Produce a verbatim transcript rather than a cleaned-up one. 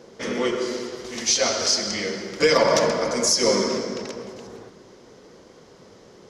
che voi riusciate a seguire. Però, attenzione,